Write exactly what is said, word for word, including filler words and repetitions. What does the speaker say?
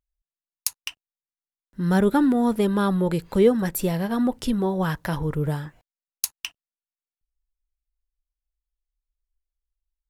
Maruga mothe ma Mũgĩkũyũ matiagaga mũkimo wa kahũrũra.